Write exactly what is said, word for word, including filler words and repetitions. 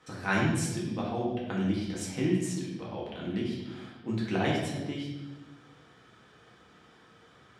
reinste überhaupt an Licht, das hellste überhaupt an Licht und gleichzeitig